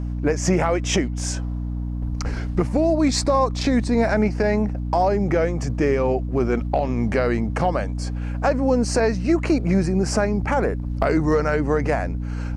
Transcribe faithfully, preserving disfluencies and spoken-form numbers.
Let's see how it shoots. Before we start shooting at anything, I'm going to deal with an ongoing comment. Everyone says you keep using the same pellet over and over again.